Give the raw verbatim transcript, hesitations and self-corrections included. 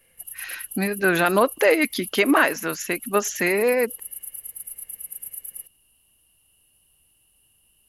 Meu Deus, já anotei aqui. Que mais? Eu sei que você